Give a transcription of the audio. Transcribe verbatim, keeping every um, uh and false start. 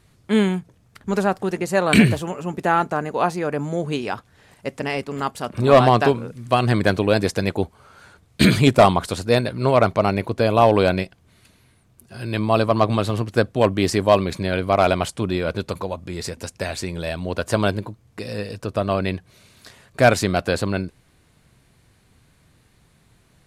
Mm. Mutta sä oot kuitenkin sellainen, että sun, sun pitää antaa niinku asioiden muhia, että ne ei tule napsautumaan. Joo, mä oon että... tu- vanhemmiten tullut entistä niinku hitaammaksi tuossa. Nuorempana niin kun tein lauluja, niin, niin mä olin varmaan, kun mä olin sanonut, että puoli biisiä valmiiksi, niin olin varailemassa studioon, että nyt on kova biisi, että tästä tehdään singlejä ja muuta. Että semmoinen niin e, tota noin, niin kärsimätön ja semmoinen